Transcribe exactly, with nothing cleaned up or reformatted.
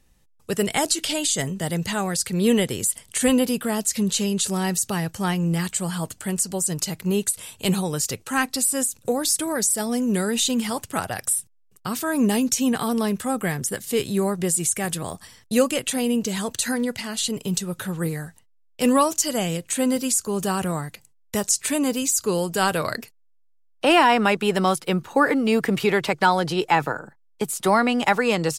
With an education that empowers communities, Trinity grads can change lives by applying natural health principles and techniques in holistic practices or stores selling nourishing health products. Offering nineteen online programs that fit your busy schedule, you'll get training to help turn your passion into a career. Enroll today at trinity school dot org. That's trinity school dot org. A I might be the most important new computer technology ever. It's storming every industry.